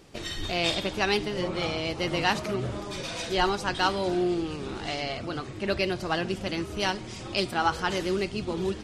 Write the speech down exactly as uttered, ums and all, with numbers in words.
Eh, efectivamente, desde, desde Gastrum llevamos a cabo un, eh, bueno, creo que es nuestro valor diferencial el trabajar desde un equipo multi